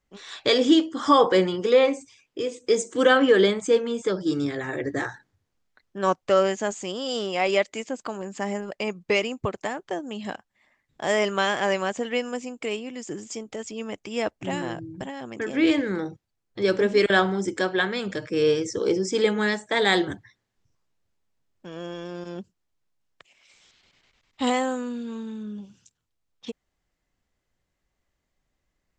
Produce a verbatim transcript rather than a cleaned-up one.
El hip hop en inglés es, es pura violencia y misoginia, la verdad. No todo es así. Hay artistas con mensajes eh, very importantes, mija. Además, además el ritmo es increíble, usted se siente así metida, pra, Mm, pra, ¿me el entiende? ritmo. Yo Ujú. prefiero la música flamenca que eso. Eso sí le mueve hasta el alma. Mm, em,